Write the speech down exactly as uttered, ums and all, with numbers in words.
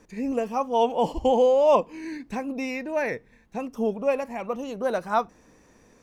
จริงเหรอครับผมโอ้โหทั้งดีด้วยทั้งถูกด้วยและแถมลดให้อีกด้วยเหรอครับ